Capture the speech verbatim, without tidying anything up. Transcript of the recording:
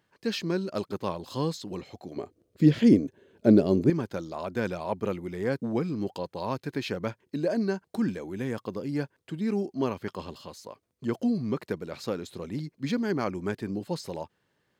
تشمل القطاع الخاص والحكومة، في حين أن أنظمة العدالة عبر الولايات والمقاطعات تتشابه، إلا أن كل ولاية قضائية تدير مرافقها الخاصة. يقوم مكتب الإحصاء الأسترالي بجمع معلومات مفصلة